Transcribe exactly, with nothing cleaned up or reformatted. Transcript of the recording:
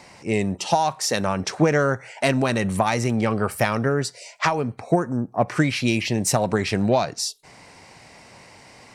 in talks and on Twitter and when advising younger founders how important appreciation and celebration was.